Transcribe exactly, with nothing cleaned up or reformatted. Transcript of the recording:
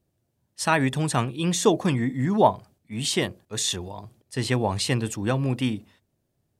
鲨鱼通常因受困于渔网、鱼线而死亡。这些网线的主要目的